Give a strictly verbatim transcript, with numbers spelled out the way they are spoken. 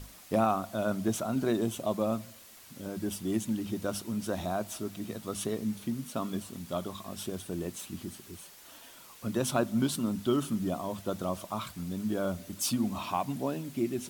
Ja, äh, das andere ist aber äh, das Wesentliche, dass unser Herz wirklich etwas sehr Empfindsames und dadurch auch sehr Verletzliches ist. Und deshalb müssen und dürfen wir auch darauf achten, wenn wir Beziehung haben wollen, geht es